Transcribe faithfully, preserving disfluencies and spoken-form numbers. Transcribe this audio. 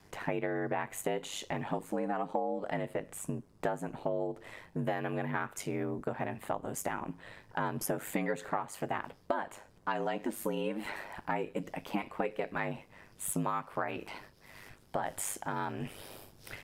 tighter back stitch, and hopefully that'll hold. And if it doesn't hold, then I'm gonna have to go ahead and felt those down. Um, so fingers crossed for that. But I like the sleeve. I, it, I can't quite get my smock right, but um,